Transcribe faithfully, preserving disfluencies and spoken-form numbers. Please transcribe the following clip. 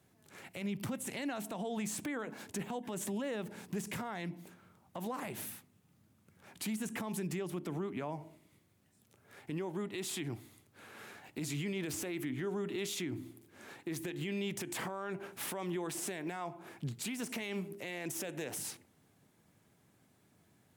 And he puts in us the Holy Spirit to help us live this kind of life. Jesus comes and deals with the root, y'all. And your root issue is you need a Savior. Your root issue is that you need to turn from your sin. Now, Jesus came and said this.